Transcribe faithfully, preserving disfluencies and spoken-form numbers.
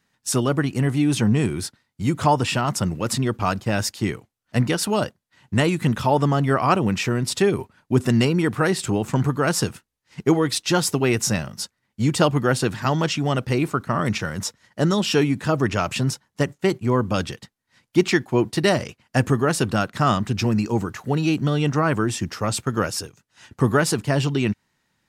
Celebrity interviews or news, you call the shots on what's in your podcast queue. And guess what? Now you can call them on your auto insurance too with the Name Your Price tool from Progressive. It works just the way it sounds. You tell Progressive how much you want to pay for car insurance, and they'll show you coverage options that fit your budget. Get your quote today at Progressive dot com to join the over twenty-eight million drivers who trust Progressive. Progressive Casualty and